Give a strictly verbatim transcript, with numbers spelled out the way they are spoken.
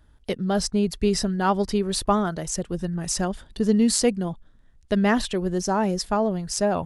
It must needs be some novelty respond, I said within myself, to the new signal. The master with his eye is following so.